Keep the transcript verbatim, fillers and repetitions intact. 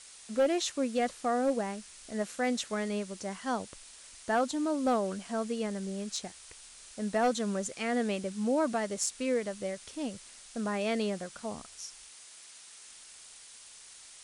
The British were yet far away, and the French were unable to help. Belgium alone held the enemy in check, and Belgium was animated more by the spirit of their king than by any other cause.